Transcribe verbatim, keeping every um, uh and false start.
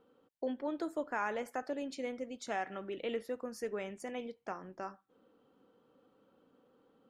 Un punto focale è stato l'incidente di Chernobyl e le sue conseguenze negli ottanta.